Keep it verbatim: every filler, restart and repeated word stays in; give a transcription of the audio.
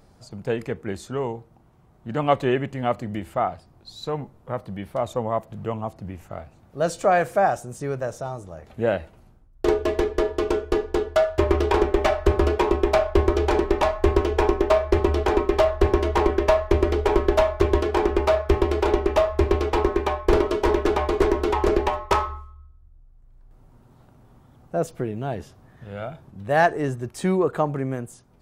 Sometimes you can play slow. You don't have to, everything have to be fast. Some have to be fast, some have to, don't have to be fast. Let's try it fast and see what that sounds like. Yeah. That's pretty nice. Yeah. That is the two accompaniments